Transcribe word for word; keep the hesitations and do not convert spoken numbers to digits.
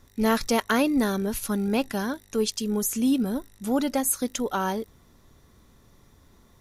Nach der Einnahme von Mekka durch die Muslime wurde das Ritual